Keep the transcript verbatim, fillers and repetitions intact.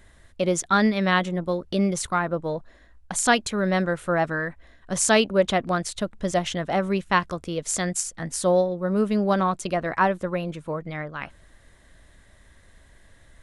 It is unimaginable, indescribable, a sight to remember forever, a sight which at once took possession of every faculty of sense and soul, removing one altogether out of the range of ordinary life.